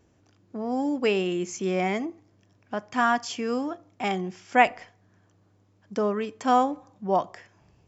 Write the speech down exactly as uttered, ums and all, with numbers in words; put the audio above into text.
Woon Wah Siang Rita Chao and Frank Dorrington Ward